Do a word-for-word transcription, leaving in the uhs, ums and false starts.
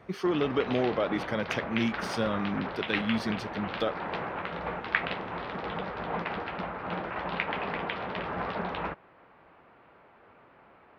through a little bit more about these kind of techniques um, that they're using to conduct.